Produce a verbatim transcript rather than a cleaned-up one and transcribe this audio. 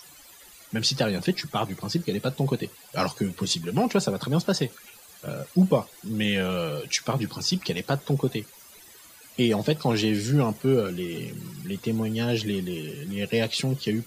Même si t'as rien fait, tu pars du principe qu'elle est pas de ton côté. Alors que possiblement, tu vois, ça va très bien se passer. Euh, ou pas. Mais euh, tu pars du principe qu'elle est pas de ton côté. Et en fait, quand j'ai vu un peu les, les témoignages, les, les, les réactions qu'il y a eu